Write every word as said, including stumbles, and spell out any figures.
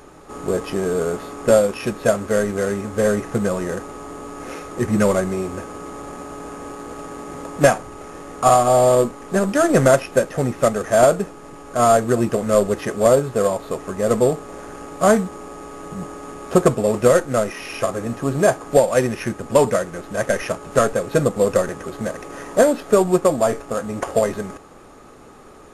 which is uh, should sound very, very, very familiar, if you know what I mean. Now, uh, now during a match that Tony Thunder had, uh, I really don't know which it was. They're all so forgettable. I took a blow dart and I shot it into his neck. Well, I didn't shoot the blow dart into his neck. I shot the dart that was in the blow dart into his neck, and it was filled with a life-threatening poison.